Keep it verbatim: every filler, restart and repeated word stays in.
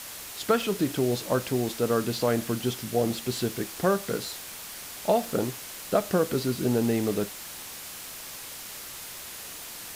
Specialty tools are tools that are designed for just one specific purpose. Often, that purpose is in the name of the